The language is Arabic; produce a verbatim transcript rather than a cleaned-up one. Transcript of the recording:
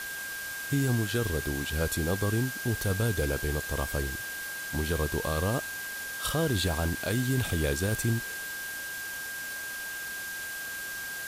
هي مجرد وجهات نظر متبادلة بين الطرفين، مجرد آراء خارجة عن أي انحيازات